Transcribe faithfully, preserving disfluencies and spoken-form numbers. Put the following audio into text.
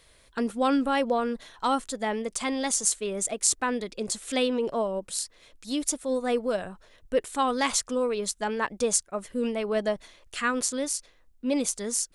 And one by one, after them the ten lesser spheres expanded into flaming orbs. Beautiful they were, but far less glorious than that disk of whom they were the counsellors, ministers,